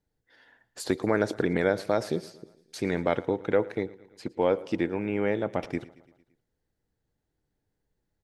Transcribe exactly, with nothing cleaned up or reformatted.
Estoy como en las primeras fases, sin embargo, creo que si puedo adquirir un nivel a partir